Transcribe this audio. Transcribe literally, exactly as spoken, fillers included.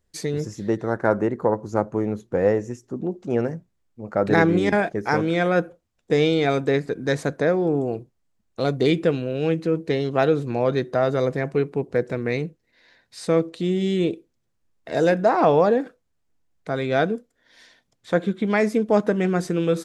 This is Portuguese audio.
Sim. Você se deita na cadeira e coloca os apoios nos pés. Isso tudo não tinha, né? Uma cadeira A de. minha, Porque a só... minha, ela tem, ela desce, desce até o. Ela deita muito, tem vários modos e tal, ela tem apoio pro pé também. Só que ela é da hora, tá ligado? Só que o que mais importa mesmo assim no meu